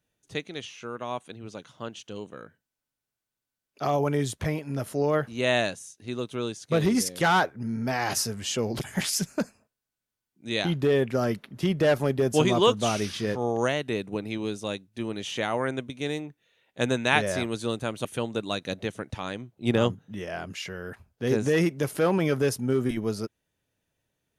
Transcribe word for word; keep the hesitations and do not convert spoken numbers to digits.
taking his shirt off and he was like hunched over. Oh, when he was painting the floor? Yes. He looked really skinny. But he's there. got massive shoulders. Yeah. He did, like, he definitely did well, some upper body shit. Well, he looked shredded when he was, like, doing his shower in the beginning. And then that yeah. scene was the only time I filmed at, like, a different time, you know? Um, yeah, I'm sure. They, they The filming of this movie was